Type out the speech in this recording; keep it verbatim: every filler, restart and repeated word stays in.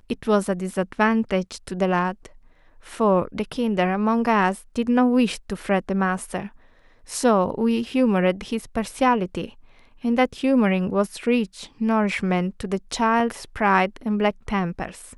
it was a disadvantage to the lad, for the kinder among us did not wish to fret the master, so we humoured his partiality, and that humouring was rich nourishment to the child's pride and black tempers.